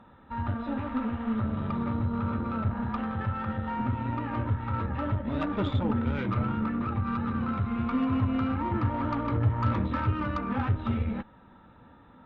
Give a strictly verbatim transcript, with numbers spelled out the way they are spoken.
That feels so good, man.